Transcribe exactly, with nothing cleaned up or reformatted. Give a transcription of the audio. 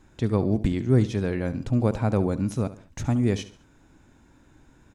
这个无比睿智的人通过他的文字穿越